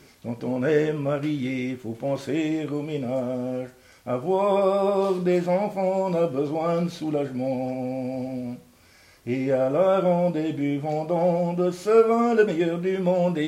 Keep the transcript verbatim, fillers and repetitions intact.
Quand on est marié, faut penser au ménage. Avoir des enfants, on a besoin de soulagement. Et à la ronde des buvons de ce vin, le meilleur du monde.